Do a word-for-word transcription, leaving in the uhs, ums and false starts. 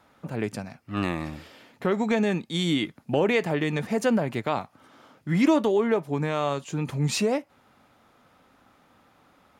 달려있잖아요. 네. 결국에는 이 머리에 달려있는 회전 날개가 위로도 올려 보내주는 동시에